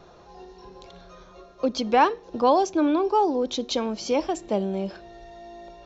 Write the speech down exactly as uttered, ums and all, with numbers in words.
у тебя голос намного лучше чем у всех остальных